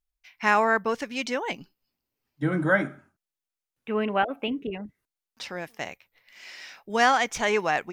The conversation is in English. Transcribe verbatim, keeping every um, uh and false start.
How are both of you doing? Doing great. Doing well, thank you. Terrific. Well, I tell you what,